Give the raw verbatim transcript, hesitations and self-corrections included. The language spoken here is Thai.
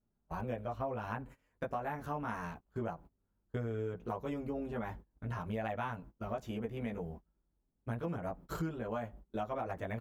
ฟ้าเงินก็เข้าร้านแต่ตอนแรกเข้ามาคือแบบคือเราก็ยุ่งๆใช่ไหมมันถามมีอะไรบ้างเราก็ชี้ไปที่เมนูมันก็เหมือนแบบขึ้นเลยเว้ยแล้วก็แบบหลังจากนั้น